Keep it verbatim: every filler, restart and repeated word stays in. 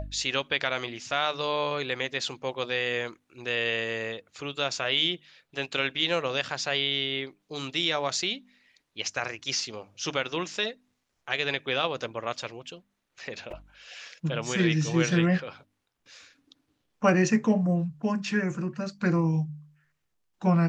sirope caramelizado y le metes un poco de, de frutas ahí dentro del vino, lo dejas ahí un día o así y está riquísimo. Súper dulce, hay que tener cuidado porque te emborrachas mucho, pero, pero muy sí, rico, sí, muy rico. Ve, parece como un ponche de frutas, pero con